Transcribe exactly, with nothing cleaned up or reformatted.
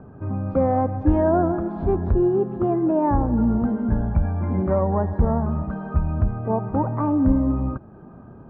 这就是欺骗了你。若我说我不爱你。